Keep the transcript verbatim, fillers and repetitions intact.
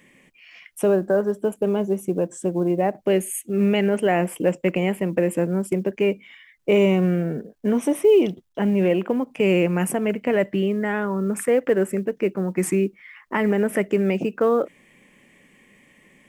Sobre todos estos temas de ciberseguridad, pues menos las, las pequeñas empresas, ¿no? Siento que, em, no sé si a nivel como que más América Latina o no sé, pero siento que como que sí, al menos aquí en México